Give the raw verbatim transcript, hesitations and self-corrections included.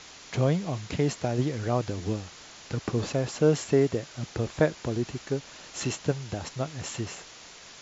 Drawing on case studies around the world, the professors said that a perfect political system does not exist